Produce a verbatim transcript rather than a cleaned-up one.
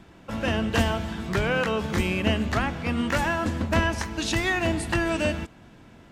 Up and down, Myrtle Green and Bracken Brown, past the Sheerness through the